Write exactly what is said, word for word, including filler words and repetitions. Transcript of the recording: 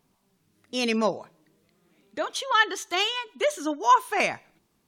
anymore. Don't you understand? This is a warfare.